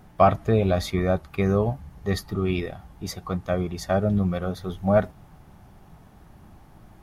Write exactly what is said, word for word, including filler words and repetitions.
Parte de la ciudad quedó destruida y se contabilizaron numerosos muertos.